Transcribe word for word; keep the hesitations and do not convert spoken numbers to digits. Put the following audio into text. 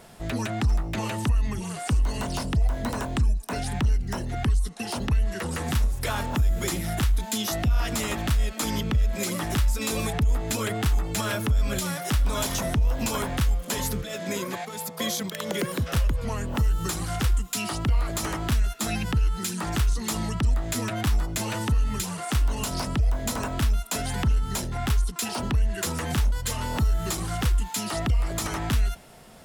Как так быть? Тут ничто, нет, нет, мы не бедный. Со мной мой друг, мой друг, моя family. Ну а чего мой друг вечно бледный? Мы просто пишем бенгеры. Мой бэйби, тут ничто, нет, нет, мы не бедный. Со мной мой друг, мой друг, моя family. Ну а чего мой друг вечно бледный? Мы просто пишем бенгеры. Как бэйби, тут ничто, нет, нет.